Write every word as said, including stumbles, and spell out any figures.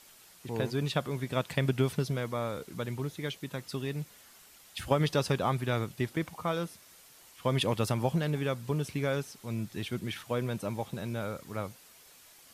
Ich mhm. persönlich habe irgendwie gerade kein Bedürfnis mehr, über, über den Bundesligaspieltag zu reden. Ich freue mich, dass heute Abend wieder D F B-Pokal ist. Ich freue mich auch, dass am Wochenende wieder Bundesliga ist. Und ich würde mich freuen, wenn es am Wochenende oder